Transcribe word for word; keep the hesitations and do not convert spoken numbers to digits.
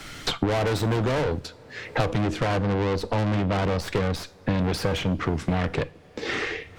Water is the new gold, helping you thrive in the world's only vital, scarce, and recession-proof market.